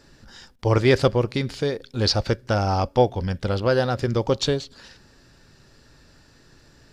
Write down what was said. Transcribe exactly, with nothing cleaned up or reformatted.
por diez o por quince les afecta poco. Mientras vayan haciendo coches,